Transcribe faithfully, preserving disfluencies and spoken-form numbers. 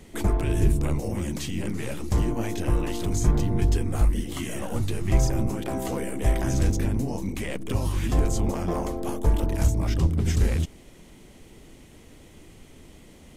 Knüppel hilft beim Orientieren, während wir weiter in Richtung City-Mitte navigieren. Unterwegs erneut ein Feuerwerk, als wenn's kein Morgen gäbe. Doch wieder zum Alarmpark und dort erstmal Stopp im Spät.